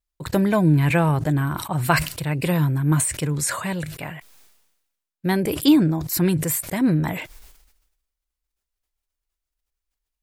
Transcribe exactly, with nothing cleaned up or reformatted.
och de långa raderna av vackra gröna maskrosskälkar. Men det är något som inte stämmer.